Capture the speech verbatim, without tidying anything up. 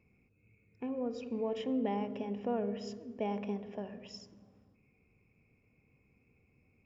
I was watching back and forth, back and forth.